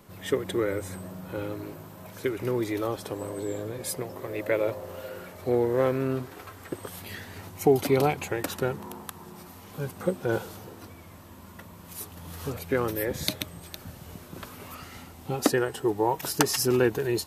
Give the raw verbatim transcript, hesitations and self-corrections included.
shot it to earth, um, because it was noisy last time I was here, and it's not got any better, or um, faulty electrics, but I've put the, that's behind this, that's the electrical box. This is a lid that needs